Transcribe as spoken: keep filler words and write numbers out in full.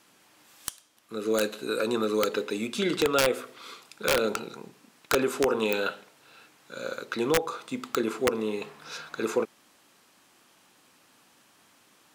называют, они называют это utility knife, Калифорния, клинок типа Калифорнии, Калифорния.